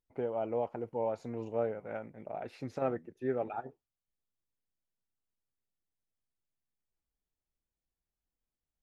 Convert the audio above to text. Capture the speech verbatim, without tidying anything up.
ممكن يبقى اللي هو خليفه هو سنه صغير، يعني لو عشرين سنة بالكتير ولا حاجة.